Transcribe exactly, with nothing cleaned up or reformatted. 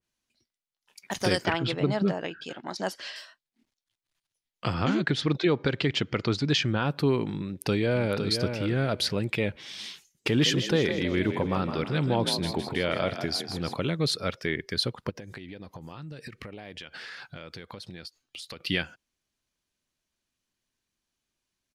ar tada taip, ten gyveni ir darai tyrimus, nes Aha, mhm. kaip suprantu, jau per kiek čia, per tos dvidešimt metų toje, toje stotyje apsilankė keli šimtai įvairių komandų, ar ne, mokslininkų, kurie ar tai būna kolegos, ar tai tiesiog patenka į vieną komandą ir praleidžia toje kosminėje stotyje.